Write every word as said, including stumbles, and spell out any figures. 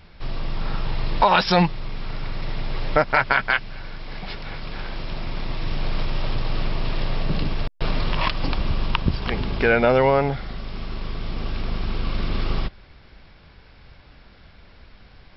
Awesome. Get another one.